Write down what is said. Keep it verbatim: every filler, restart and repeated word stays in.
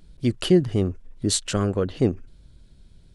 You killed him. You strangled him.